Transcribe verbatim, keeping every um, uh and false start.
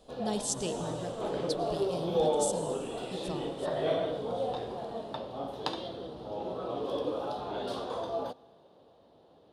nice state my records will be in by the summer, he thought finally.